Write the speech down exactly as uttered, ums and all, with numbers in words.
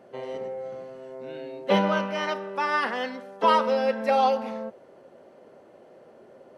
Then we're gonna find Father Dog.